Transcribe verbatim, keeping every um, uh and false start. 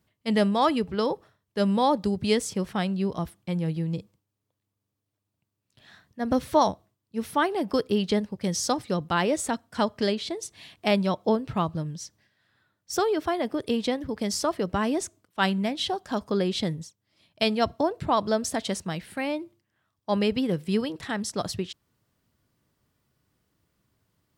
And the more you blow, the more dubious he'll find you of and your unit. Number four, you find a good agent who can solve your buyer's calculations and your own problems. So you find a good agent who can solve your buyer's financial calculations and your own problems, such as my friend, or maybe the viewing time slots which